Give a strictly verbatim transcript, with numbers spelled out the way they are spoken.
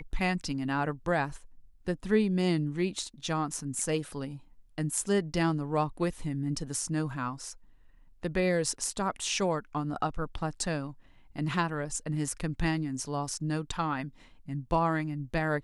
Panting and out of breath, the three men reached Johnson safely and slid down the rock with him into the snow house. The bears stopped short on the upper plateau, and Hatteras and his companions lost no time in barring and barricading